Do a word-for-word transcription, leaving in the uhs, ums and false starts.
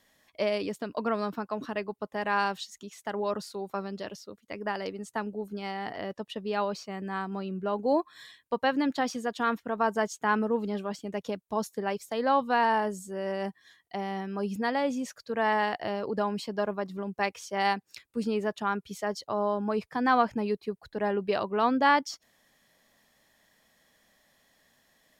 Jestem ogromną fanką Harry'ego Pottera, wszystkich Star Warsów, Avengersów i tak dalej, więc tam głównie to przewijało się na moim blogu. Po pewnym czasie zaczęłam wprowadzać tam również właśnie takie posty lifestyle'owe z moich znalezisk, które udało mi się dorwać w Lumpeksie. Później zaczęłam pisać o moich kanałach na YouTube, które lubię oglądać.